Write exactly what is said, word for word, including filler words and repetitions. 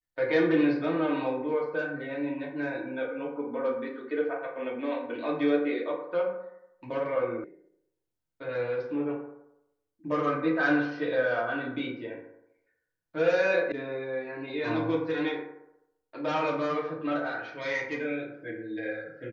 فكان بالنسبة لنا الموضوع سهل، يعني إن إحنا ن- نخرج بره البيت وكده. فإحنا كنا بنق- بنقضي وقت أكتر بره ال... آه، اسمه إيه ده، بره البيت عن الش... آه، عن البيت يعني. ف آه، يعني إيه، أنا اه. كنت يعني بعرف بعرف أتمرقع شوية كده في ال... في